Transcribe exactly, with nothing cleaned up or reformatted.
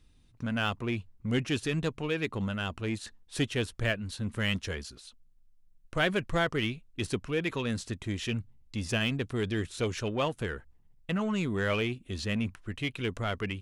monopoly merges into political monopolies such as patents and franchises. Private property is a political institution designed to further social welfare, and only rarely is any particular property